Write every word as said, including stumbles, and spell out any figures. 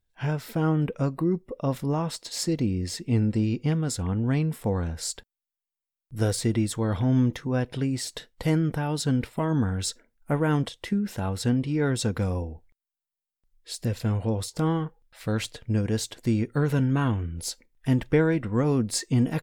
have found a group of lost cities in the Amazon rainforest. The cities were home to at least ten thousand farmers around two thousand years ago. Stéphane Rostand first noticed the earthen mounds and buried roads in